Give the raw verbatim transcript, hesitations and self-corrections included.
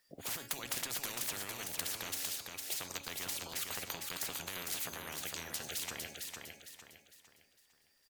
we're going to just go through and discuss, discuss some of the biggest, most critical bits of news from around the games industry, industry, industry, industry.